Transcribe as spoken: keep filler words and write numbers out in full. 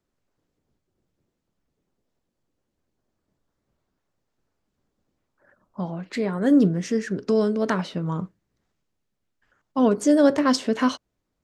哦，这样，那你们是什么多伦多大学吗？哦，我记得那个大学它好